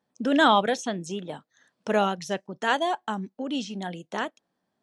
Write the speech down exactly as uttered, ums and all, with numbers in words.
D'una obra senzilla, però executada amb originalitat